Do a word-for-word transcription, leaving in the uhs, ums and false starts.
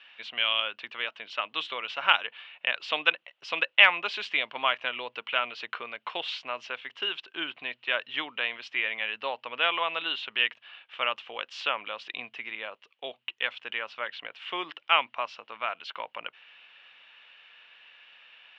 som jag tyckte var jätteintressant. Då står det så här. Eh, som, den, som det enda system på marknaden låter Planner kunden kostnadseffektivt utnyttja gjorda investeringar i datamodell och analysobjekt för att få ett sömlöst integrerat och efter deras verksamhet fullt anpassat och värdeskapande.